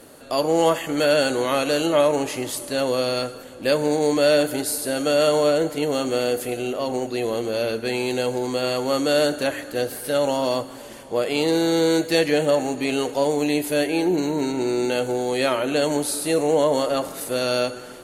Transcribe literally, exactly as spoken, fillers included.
الرحمن على العرش استوى له ما في السماوات وما في الأرض وما بينهما وما تحت الثرى وإن تجهر بالقول فإنه يعلم السر وأخفى